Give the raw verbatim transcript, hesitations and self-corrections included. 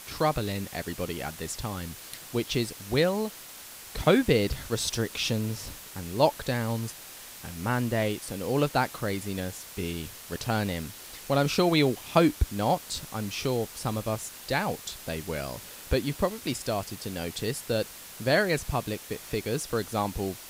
troubling everybody at this time, which is, will COVID restrictions and lockdowns and mandates and all of that craziness be returning? Well, I'm sure we all hope not. I'm sure some of us doubt they will. But you've probably started to notice that various public figures, for example,